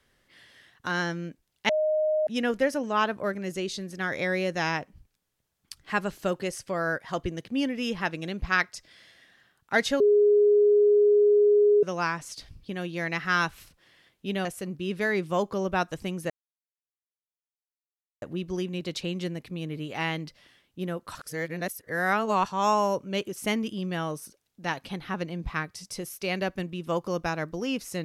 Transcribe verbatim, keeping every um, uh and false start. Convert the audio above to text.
Um, and, you know, there's a lot of organizations in our area that have a focus for helping the community, having an impact. Our children the last, you know, year and a half, you know, and be very vocal about the things that that we believe need to change in the community. And, you know, send emails that can have an impact to stand up and be vocal about our beliefs and